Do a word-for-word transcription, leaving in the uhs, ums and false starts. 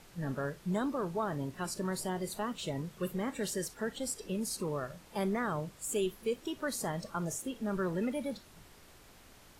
Number number one in customer satisfaction with mattresses purchased in-store. And now, save fifty percent on the Sleep Number limited edition.